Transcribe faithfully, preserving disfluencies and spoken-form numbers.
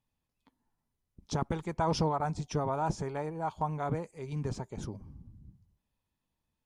Txapelketa oso garrantzitsua bada zelaira joan gabe egin dezakezu.